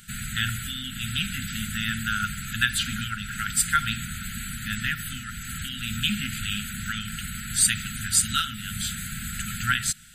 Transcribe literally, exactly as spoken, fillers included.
And Paul immediately then, uh, and that's regarding Christ's coming, and therefore Paul immediately wrote Second Thessalonians to address